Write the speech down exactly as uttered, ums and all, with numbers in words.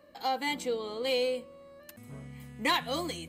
Eventually, not only